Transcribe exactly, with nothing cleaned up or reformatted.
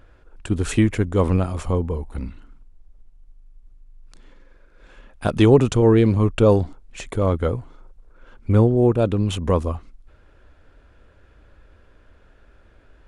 to the future Governor of Hoboken. At the Auditorium Hotel, Chicago, Millward Adams' brother